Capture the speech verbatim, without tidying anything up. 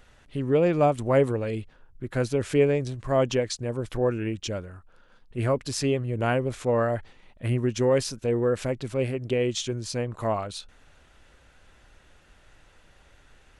He really loved Waverley because their feelings and projects never thwarted each other. He hoped to see him united with Flora, and he rejoiced that they were effectively engaged in the same cause.